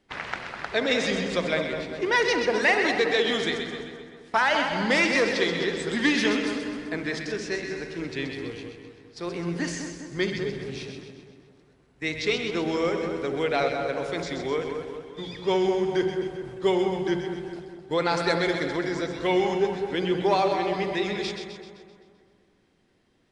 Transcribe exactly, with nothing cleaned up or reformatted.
Amazing use of language. Imagine the language that they're using. Five major changes, revisions, and they still say it is the King James Version. So in this major revision, they changed the word, the word, that offensive word, to goad, goad. Go and ask the Americans, what is a goad? When you go out, when you meet the English